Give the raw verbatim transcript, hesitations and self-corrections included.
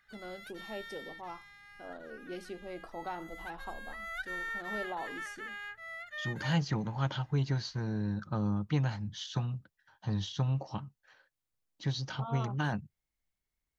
可能煮太久的话，呃，也许会口感不太好吧，就可能会老一些。煮太久的话，它会就是呃变得很松，很松垮，就是它会啊，烂。